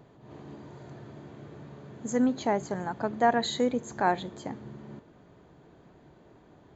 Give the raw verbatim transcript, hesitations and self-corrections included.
замечательно когда расширить скажете